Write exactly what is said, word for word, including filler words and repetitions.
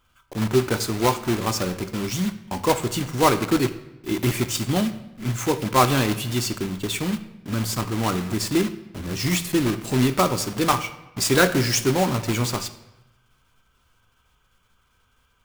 qu'on ne peut percevoir que grâce à la technologie, encore faut-il pouvoir les décoder. Et effectivement, une fois qu'on parvient à étudier ces communications, ou même simplement à les déceler, on a juste fait le premier pas dans cette démarche. Et c'est là que justement l'intelligence artificielle